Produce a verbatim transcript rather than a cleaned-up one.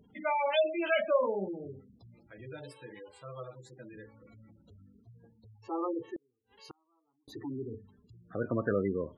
en directo. Ayuda al estéreo, salva la música en directo. Salva el estéreo, salva la música en directo. A ver cómo te lo digo.